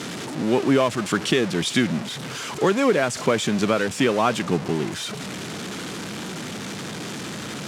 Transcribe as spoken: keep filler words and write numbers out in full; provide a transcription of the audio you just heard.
what we offered for kids or students. Or they would ask questions about our theological beliefs.